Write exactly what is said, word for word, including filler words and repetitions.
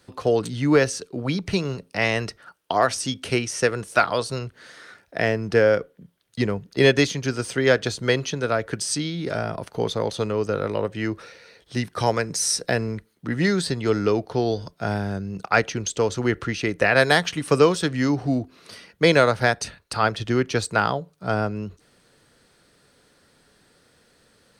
called U S Weeping and R C K seven thousand. And, uh, you know, in addition to the three I just mentioned that I could see, uh, of course, I also know that a lot of you leave comments and reviews in your local um, iTunes store. So we appreciate that. And actually, for those of you who may not have had time to do it just now, um,